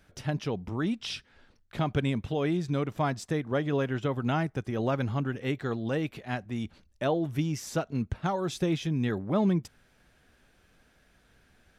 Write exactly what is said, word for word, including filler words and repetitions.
Potential breach. Company employees notified state regulators overnight that the eleven hundred acre lake at the L V Sutton Power Station near Wilmington